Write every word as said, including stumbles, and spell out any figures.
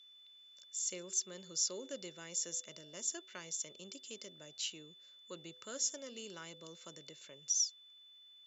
Salesmen who sold the devices at a lesser price than indicated by Chew would be personally liable for the difference.